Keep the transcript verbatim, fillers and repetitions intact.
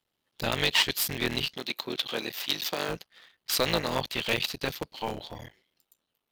Damit schützen wir nicht nur die kulturelle Vielfalt, sondern auch die Rechte der Verbraucher.